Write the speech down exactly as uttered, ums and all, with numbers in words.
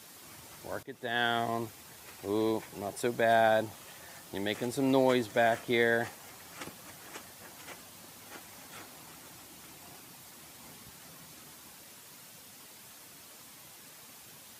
Work it down. Ooh, not so bad. You're making some noise back here.